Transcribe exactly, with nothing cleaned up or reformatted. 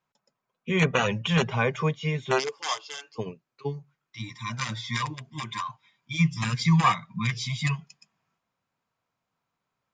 日本治台初期随鹤山总督抵台的学务部长伊泽修二为其兄。